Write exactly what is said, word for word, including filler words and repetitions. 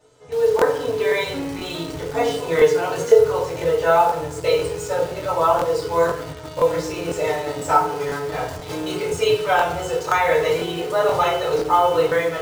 He was working during the Depression years when it was difficult to get a job in the States, and so he did a lot of his work overseas and in South America. You can see from his attire that he led a life that was probably very much